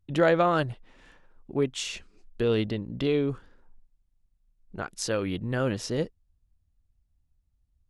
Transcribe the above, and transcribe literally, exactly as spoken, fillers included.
drive on, which Billy didn't do. Not so you'd notice it.